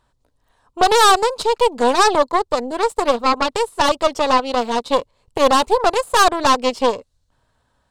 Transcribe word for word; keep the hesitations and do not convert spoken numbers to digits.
મને આનંદ છે કે ઘણા લોકો તંદુરસ્ત રહેવા માટે સાયકલ ચલાવી રહ્યા છે. તેનાથી મને સારું લાગે છે.